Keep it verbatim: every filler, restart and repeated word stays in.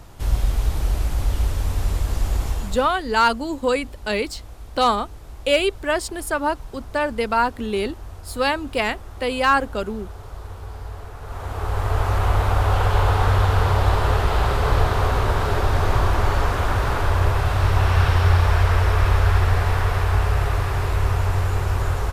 जँ लागू होइत अछि तँ एहि प्रश्नसभक उत्तर देबाक लेल स्वयंकेँ तैयार करू।